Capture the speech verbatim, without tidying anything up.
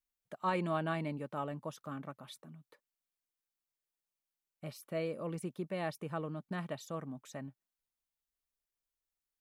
ainoa nainen, jota olen koskaan rakastanut. Estei olisi kipeästi halunnut nähdä sormuksen.